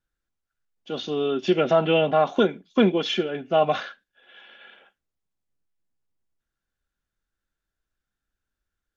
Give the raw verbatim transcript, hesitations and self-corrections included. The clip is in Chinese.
就是基本上就让他混混过去了，你知道吗？